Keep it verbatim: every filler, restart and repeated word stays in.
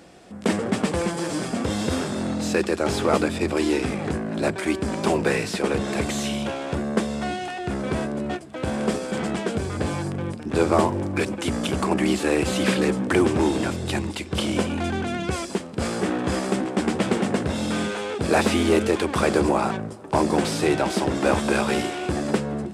C'était un soir de février. La pluie tombait sur le taxi. Devant, le type qui conduisait sifflait Blue Moon of Kentucky. La fille était auprès de moi, engoncée dans son Burberry.